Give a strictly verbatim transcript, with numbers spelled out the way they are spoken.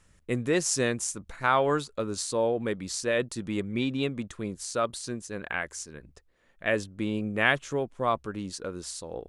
In this sense, the powers of the soul may be said to be a medium between substance and accident, as being natural properties of the soul.